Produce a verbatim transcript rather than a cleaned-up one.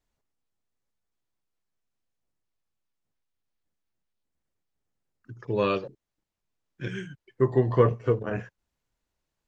Claro, eu concordo também.